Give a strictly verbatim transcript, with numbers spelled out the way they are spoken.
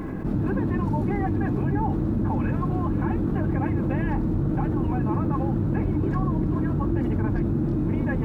全てのご契約で無料。これはもう最高でしかないですね。ラジオの前のあなたもぜひ無料のお見込みを取ってみてください。フリーダイヤル